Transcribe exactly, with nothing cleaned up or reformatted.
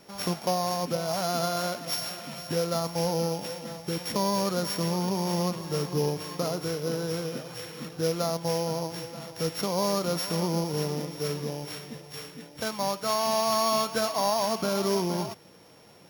قابش دلمو به تو رسون به گنبده دلمو به تو رسون به گنبده به ما داد آبرو